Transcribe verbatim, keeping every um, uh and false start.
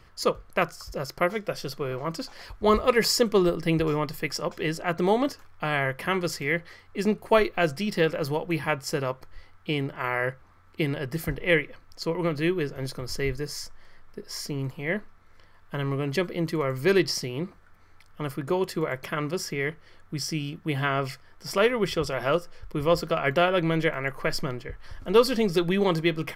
So that's that's perfect. That's just what we want it. One other simple little thing that we want to fix up is at the moment our canvas here isn't quite as detailed as what we had set up in our in a different area. So what we're going to do is I'm just going to save this, this scene here, and then we're going to jump into our village scene. And if we go to our canvas here, we see we have the slider which shows our health, but we've also got our dialogue manager and our quest manager, and those are things that we want to be able to